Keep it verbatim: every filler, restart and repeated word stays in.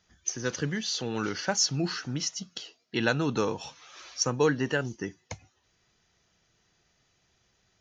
Ses attributs sont le chasse-mouche mystique et l'anneau d'or, symbole d'éternité.